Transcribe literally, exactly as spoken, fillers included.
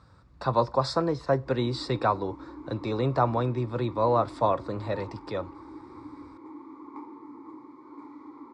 Cafodd gwasanaethau brys eu galw yn dilyn damwain ddifrifol ar ffordd yng Ngheredigion.